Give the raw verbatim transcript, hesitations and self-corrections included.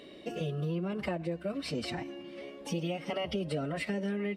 এই নির্মাণ কার্যক্রম শেষ হয়। চিড়িয়াখানাটি জনসাধারণের